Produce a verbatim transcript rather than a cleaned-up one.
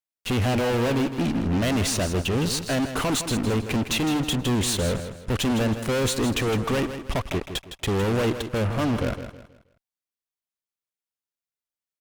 He had already eaten many savages, and constantly continued to do so, putting them first into a great pocket to await her hunger.